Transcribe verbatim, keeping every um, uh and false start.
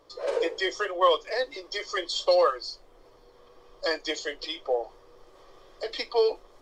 in different worlds and in different stores and different people. And people